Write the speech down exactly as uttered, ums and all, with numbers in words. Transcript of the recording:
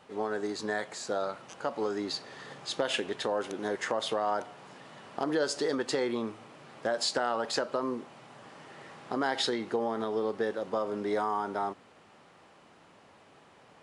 One of these necks, uh, a couple of these special guitars with no truss rod. I'm just imitating that style, except I'm I'm actually going a little bit above and beyond. Um,